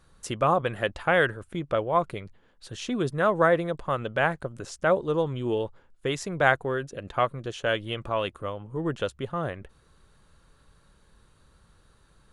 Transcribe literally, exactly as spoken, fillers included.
See Bobbin had tired her feet by walking, so she was now riding upon the back of the stout little mule, facing backwards and talking to Shaggy and Polychrome, who were just behind.